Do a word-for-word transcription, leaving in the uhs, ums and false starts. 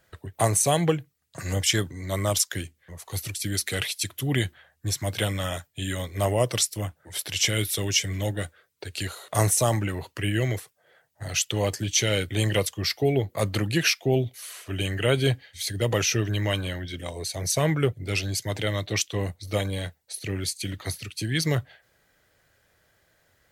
такой ансамбль. Вообще на Нарской в конструктивистской архитектуре, несмотря на ее новаторство, встречаются очень много таких ансамблевых приемов, что отличает Ленинградскую школу от других школ. В Ленинграде всегда большое внимание уделялось ансамблю, даже несмотря на то, что здания строились в стиле конструктивизма.